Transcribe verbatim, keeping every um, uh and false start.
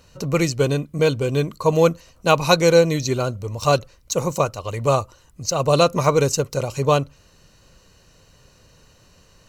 ብሪዝበንን ሜልበርንን ከምኡውን ናብ ሃገረ ኒውዚላንድ ብምኻድ ጽሑፋት ኣቕሪባ ምስ ኣባላት ማሕበረሰብ ተራኺባን